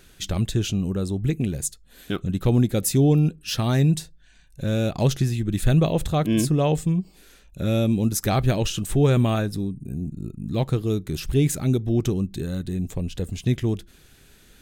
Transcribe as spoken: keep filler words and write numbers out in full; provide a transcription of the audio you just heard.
Stammtischen oder so blicken lässt. Ja. Und die Kommunikation scheint äh, ausschließlich über die Fanbeauftragten mhm. zu laufen. Ähm, und es gab ja auch schon vorher mal so lockere Gesprächsangebote und äh, den von Steffen Schneekloth